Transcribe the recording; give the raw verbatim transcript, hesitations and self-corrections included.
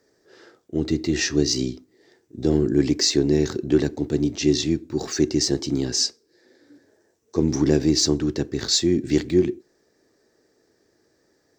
ont été choisis dans le lectionnaire de la Compagnie de Jésus pour fêter Saint Ignace. Comme vous l'avez sans doute aperçu, virgule,